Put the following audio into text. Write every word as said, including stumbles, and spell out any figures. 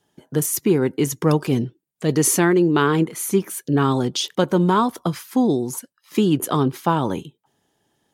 The spirit is broken. The discerning mind seeks knowledge, but the mouth of fools feeds on folly.